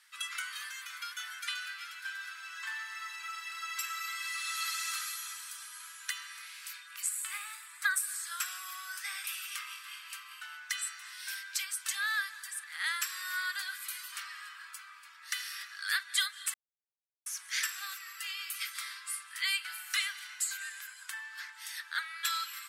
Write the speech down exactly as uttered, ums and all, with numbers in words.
I know you